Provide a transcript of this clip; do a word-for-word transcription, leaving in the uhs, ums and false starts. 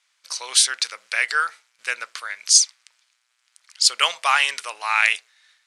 closer to the beggar than the prince. So don't buy into the lie